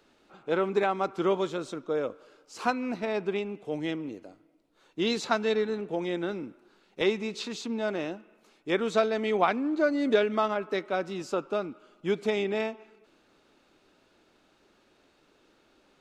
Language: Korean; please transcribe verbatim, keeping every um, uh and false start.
여러분들이 아마 들어보셨을 거예요. 산헤드린 공회입니다. 이 산헤드린 공회는 에이디 칠십 년에 예루살렘이 완전히 멸망할 때까지 있었던 유대인의